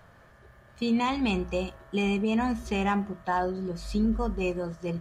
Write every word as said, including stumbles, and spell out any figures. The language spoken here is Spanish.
Finalmente, le debieron ser amputados los cinco dedos del